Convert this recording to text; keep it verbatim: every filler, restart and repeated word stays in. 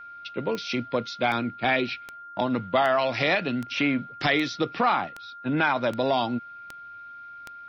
She puts down cash on the barrel head, and she pays the price. And now they belong